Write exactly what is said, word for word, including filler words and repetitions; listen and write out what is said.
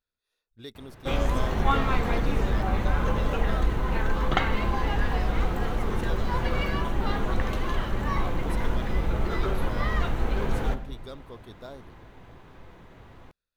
لیکن اس کی غم کو کہ دائرے